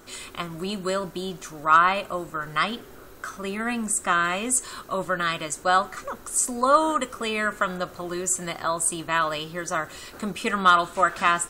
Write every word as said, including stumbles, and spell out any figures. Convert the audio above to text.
And we will be dry overnight, clearing skies overnight as well. Kind of slow to clear from the Palouse and the L C Valley. Here's our computer model forecast.